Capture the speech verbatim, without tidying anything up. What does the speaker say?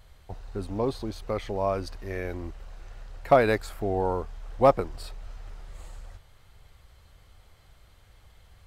is mostly specialized in Kydex for weapons.